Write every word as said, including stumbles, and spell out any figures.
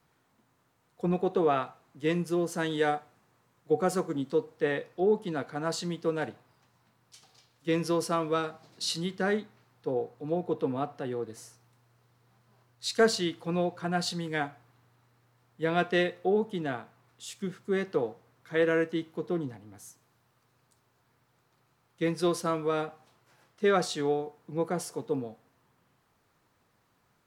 このことは源三さんやご家族にとって大きな悲しみとなり、源三さんは死にたいと思うこともあったようです。しかしこの悲しみがやがて大きな祝福へと変えられていくことになります。源三さんは手足を動かすことも、